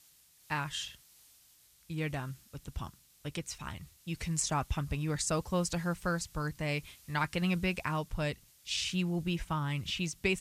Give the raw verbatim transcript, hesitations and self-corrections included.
Ash, you're done with the pump. Like, it's fine. You can stop pumping. You are so close to her first birthday. You're not getting a big output. She will be fine. She's basically